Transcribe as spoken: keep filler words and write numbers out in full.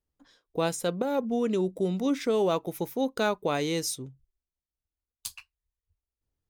kwa sababu ni ukumbusho wa kufufuka kwa Yesu.